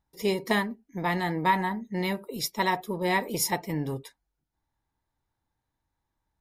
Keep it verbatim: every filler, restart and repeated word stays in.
Guztietan, banan-banan neuk instalatu behar izaten dut.